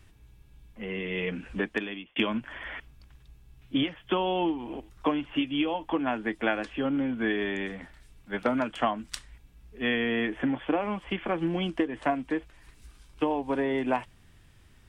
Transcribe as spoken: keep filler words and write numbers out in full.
eh, de televisión. Y esto coincidió con las declaraciones de, de Donald Trump. Eh, se mostraron cifras muy interesantes sobre las